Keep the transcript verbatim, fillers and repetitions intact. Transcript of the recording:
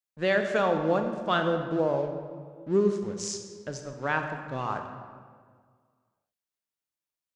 There fell one final blow, ruthless as the wrath of God.